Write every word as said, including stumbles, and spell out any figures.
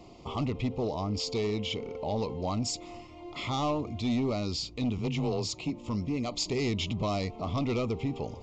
one hundred people on stage all at once. How do you as individuals keep from being upstaged by one hundred other people?